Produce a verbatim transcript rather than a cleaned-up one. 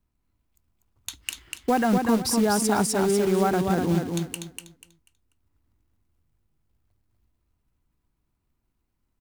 waɗan kop siyasa Asawere warata ɗum